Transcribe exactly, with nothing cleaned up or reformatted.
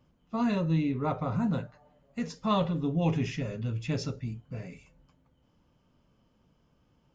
Via the Rappahannock, it is part of the watershed of Chesapeake Bay.